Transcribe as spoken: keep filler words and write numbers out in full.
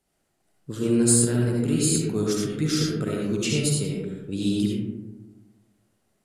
В иностранной прессе кое-что пишут про их участие в ЕГИ.